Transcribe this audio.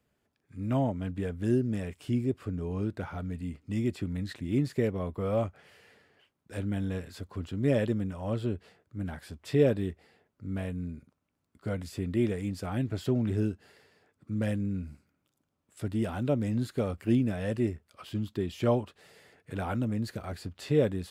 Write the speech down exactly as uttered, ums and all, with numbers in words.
Når man bliver ved med at kigge på noget, der har med de negative menneskelige egenskaber at gøre, at man altså konsumerer af det, men også man accepterer det, man gør det til en del af ens egen personlighed, man, fordi andre mennesker griner af det og synes, det er sjovt, eller andre mennesker accepterer det